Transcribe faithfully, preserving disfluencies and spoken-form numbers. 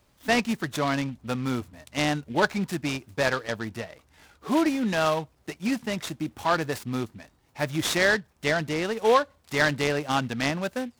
Thank you for joining the movement and working to be better every day. Who do you know that you think should be part of this movement? Have you shared Darren Daily or Darren Daily On Demand with them?